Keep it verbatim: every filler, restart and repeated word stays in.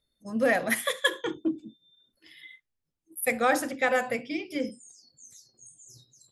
Segundo ela. Você gosta de Karate Kid?